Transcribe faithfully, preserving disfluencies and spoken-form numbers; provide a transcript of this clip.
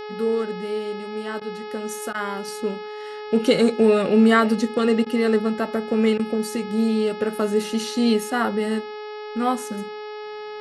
dor dele, o miado de cansaço, o, que, o, o miado de quando ele queria levantar para comer e não conseguia, para fazer xixi, sabe? É, nossa,